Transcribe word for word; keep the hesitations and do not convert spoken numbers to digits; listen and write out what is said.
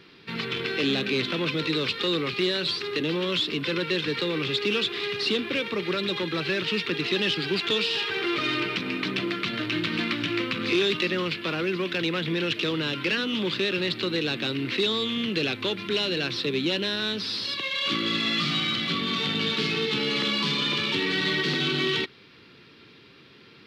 en la que estamos metidos todos los días. Tenemos intérpretes de todos los estilos, siempre procurando complacer sus peticiones, sus gustos. Y hoy tenemos para abrir boca ni más ni menos que a una gran mujer en esto de la canción, de la copla, de las sevillanas.